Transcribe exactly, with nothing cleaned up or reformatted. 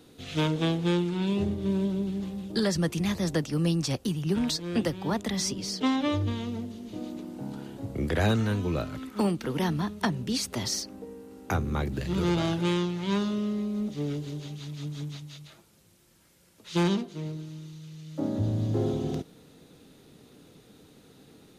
Les matinades de diumenge i dilluns de quatre a sis. Gran Angular. Un programa amb vistes. Amb Magda Llorba.